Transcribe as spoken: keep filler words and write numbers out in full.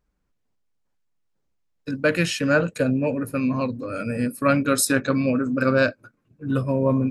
الباك الشمال كان مقرف النهارده، يعني فران جارسيا كان مقرف بغباء. اللي هو من